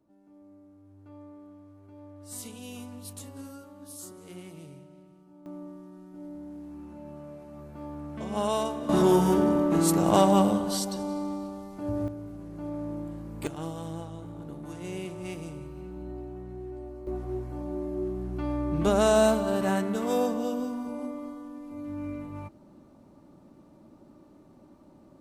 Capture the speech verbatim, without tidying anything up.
seems to say, all hope is lost, gone away. But I know